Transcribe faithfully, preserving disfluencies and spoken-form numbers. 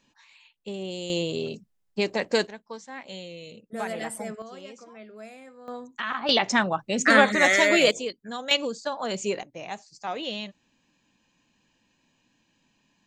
Eh, ¿qué otra, qué otra cosa? Eh, Lo de la panela con cebolla con queso. el huevo. Ay, la changua. Es que probarte una changua y Ajá. decir, no me gustó, o decir, vea, esto está bien.